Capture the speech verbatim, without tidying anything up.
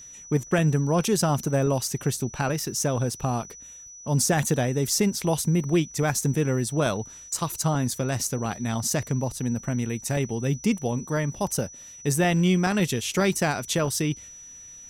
With Brendan Rodgers after their loss to Crystal Palace at Selhurst Park on Saturday. They've since lost midweek to Aston Villa as well. Tough times for Leicester right now, second bottom in the Premier League table. They did want Graham Potter as their new manager, straight out of Chelsea.